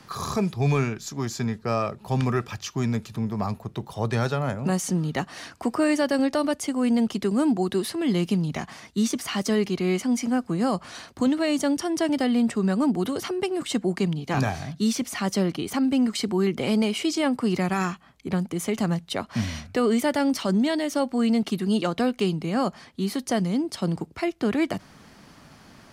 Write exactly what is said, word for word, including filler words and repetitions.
큰 돔을 쓰고 있으니까 건물을 받치고 있는 기둥도 많고 또 거대하잖아요. 맞습니다. 국회의사당을 떠받치고 있는 기둥은 모두 이십사 개입니다. 이십사 절기를 상징하고요. 본회의장 천장에 달린 조명은 모두 삼백육십오 개입니다. 네. 이십사 절기 삼백육십오 일 내내 쉬지 않고 일하라. 이런 뜻을 담았죠. 음. 또 의사당 전면에서 보이는 기둥이 여덟 개인데요. 이 숫자는 전국 팔도를 나타냅니다.